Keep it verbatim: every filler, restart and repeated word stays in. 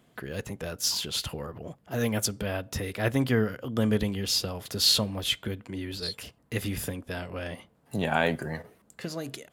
agree. I think that's just horrible. I think that's a bad take. I think you're limiting yourself to so much good music if you think that way. Yeah, I agree. Because, like,